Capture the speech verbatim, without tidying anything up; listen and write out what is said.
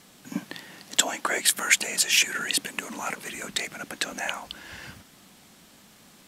It's only Greg's first day as a shooter. He's been doing a lot of videotaping up until now.